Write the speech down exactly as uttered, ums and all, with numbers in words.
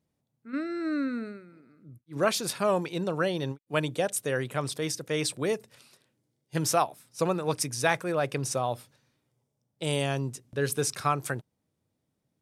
Mm. He rushes home in the rain, and when he gets there, he comes face to face with himself, someone that looks exactly like himself. And there's this confrontation.